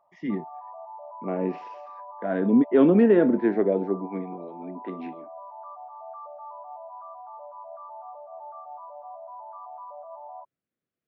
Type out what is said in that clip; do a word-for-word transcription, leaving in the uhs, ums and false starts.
Sim, mas, cara, eu não, me, eu não me lembro de ter jogado jogo ruim no, no Nintendinho.